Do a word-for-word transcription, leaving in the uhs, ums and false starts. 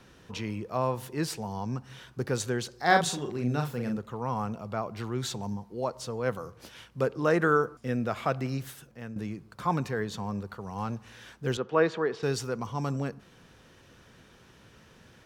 of Islam, because there's absolutely nothing in the Quran about Jerusalem whatsoever. But later in the hadith and the commentaries on the Quran, there's a place where it says that Muhammad went